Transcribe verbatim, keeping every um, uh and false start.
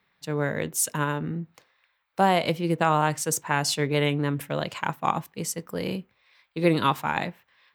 afterwards. Um, but if you get the all access pass, you're getting them for like half off, basically. You're getting all five.